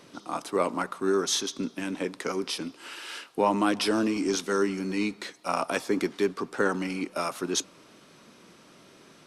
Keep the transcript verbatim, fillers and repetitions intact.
uh, throughout my career, assistant and head coach. And while my journey is very unique, uh, I think it did prepare me uh, for this